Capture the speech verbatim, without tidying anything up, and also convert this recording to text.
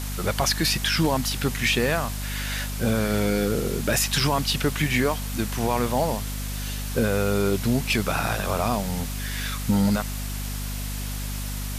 bah parce que c'est toujours un petit peu plus cher, euh, bah c'est toujours un petit peu plus dur de pouvoir le vendre. Euh, donc bah voilà, on, on a